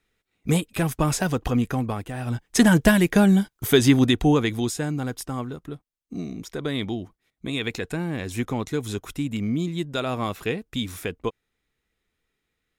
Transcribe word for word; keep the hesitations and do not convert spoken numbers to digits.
Mais quand vous pensez à votre premier compte bancaire, tu sais, dans le temps à l'école, là, vous faisiez vos dépôts avec vos scènes dans la petite enveloppe. Là. Hum, c'était bien beau. Mais avec le temps, à ce vieux compte-là vous a coûté des milliers de dollars en frais, puis vous ne faites pas